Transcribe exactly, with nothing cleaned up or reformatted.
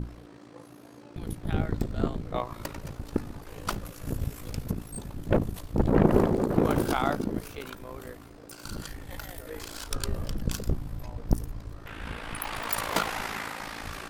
How much power to the bell? Oh. Too much power from a shitty motor.